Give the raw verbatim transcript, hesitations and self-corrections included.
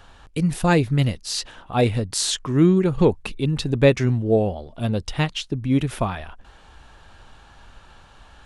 In five minutes I had screwed a hook into the bedroom wall and attached the beautifier.